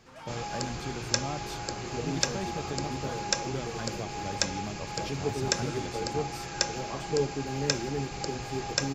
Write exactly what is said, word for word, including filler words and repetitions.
bei einem Telefonat im Gespräch mit dem Nachbar oder einfach, weil sie jemand auf der Straße angelächelt hat.